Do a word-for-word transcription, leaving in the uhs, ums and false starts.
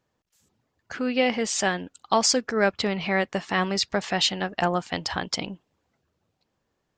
Kuya, his son, also grew up to inherit the family's profession of elephant hunting.